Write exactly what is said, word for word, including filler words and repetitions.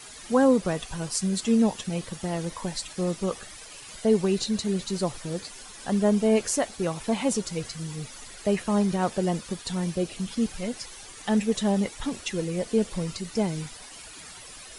Well-bred persons do not make a bare request for a book. They wait until it is offered, and then they accept the offer hesitatingly. They find out the length of time they can keep it, and return it punctually at the appointed day.